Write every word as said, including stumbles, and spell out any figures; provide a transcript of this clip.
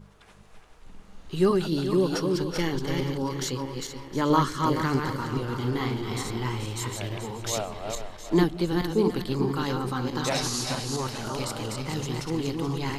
Joihin juoksunsa käänteen vuoksi ja Lahti rantakaljoiden näennäisen läheisyyden vuoksi näyttivät kumpikin kaivavan tasan tai vuorten keskelle täysin suljetun jäi.